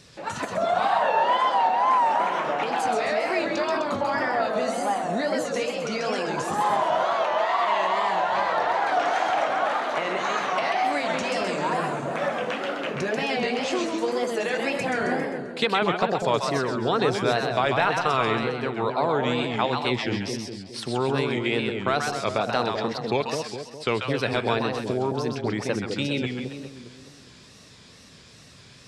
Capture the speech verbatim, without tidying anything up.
into every dark corner of his real estate dealings. And, and every dealing, demanding truthfulness at every turn. Kim, I have a couple thoughts here. One is that by that time, there were already allegations swirling in the press about Donald Trump's books. So here's a headline in Forbes in twenty seventeen.